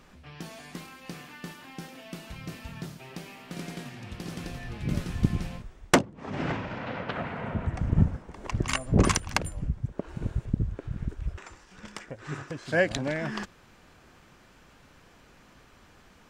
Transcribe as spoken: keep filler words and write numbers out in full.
Heck, man.